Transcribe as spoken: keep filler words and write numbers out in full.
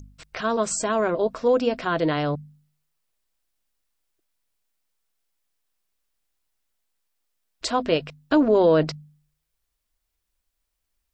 Carlos Saura or Claudia Cardinale. Topic: Award.